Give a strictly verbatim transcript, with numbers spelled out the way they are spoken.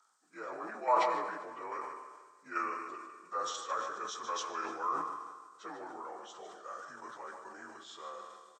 Yeah, when you watch other people do it, yeah, that's, I think that's the best way to learn. Tim Woodward always told me that. He was like, when he was, uh,